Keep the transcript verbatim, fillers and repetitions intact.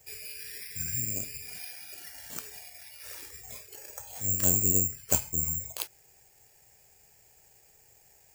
Đấy các bạn. Đang đi lên cặp